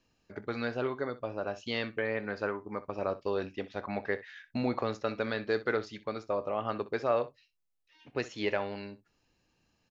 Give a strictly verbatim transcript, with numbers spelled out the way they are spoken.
que pues no es algo que me pasara siempre, no es algo que me pasara todo el tiempo, o sea, como que muy constantemente, pero sí cuando estaba trabajando pesado, pues sí era un,